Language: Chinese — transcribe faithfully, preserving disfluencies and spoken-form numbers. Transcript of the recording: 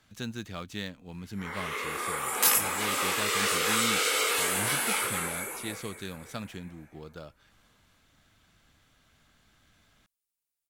政治条件我们是没办法接受的，为了国家整体利益，我们是不可能接受这种丧权辱国的